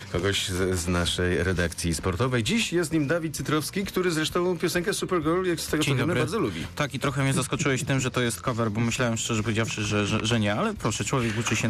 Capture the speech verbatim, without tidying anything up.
Kogoś z, z naszej redakcji sportowej. Dziś jest nim Dawid Cytrowski, który zresztą piosenkę Supergirl, jak z tego co wiemy, bardzo lubi. Tak, i trochę mnie zaskoczyłeś tym, że to jest cover, bo myślałem szczerze powiedziawszy, że, że, że nie, ale proszę, człowiek uczy się